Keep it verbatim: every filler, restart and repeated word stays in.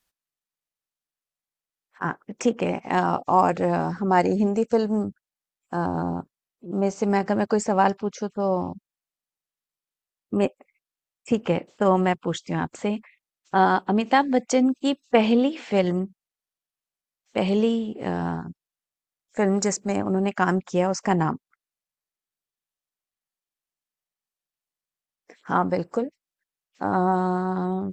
हाँ, ठीक है अ, और अ, हमारी हिंदी फ़िल्म अ, में से मैं अगर मैं कोई सवाल पूछूँ तो मैं ठीक है, तो मैं पूछती हूँ आपसे अ, अमिताभ बच्चन की पहली फ़िल्म पहली अ, फ़िल्म जिसमें उन्होंने काम किया उसका नाम? हाँ, बिल्कुल। अ